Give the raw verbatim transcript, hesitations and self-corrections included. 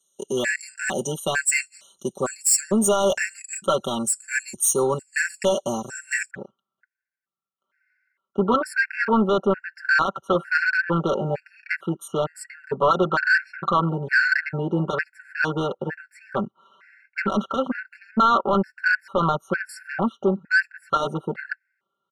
bei der Fernsehen. Die Koalition sei eine Übergangskoalition der Ära Merkel. Die Bundesregierung wird den Vertrag zur Förderung der Energieeffizienz im Gebäudebereich im kommenden Jahr im Medienbericht zufolge reduzieren. Im entsprechenden Klima- und Transformationsfonds stimmt beispielsweise für die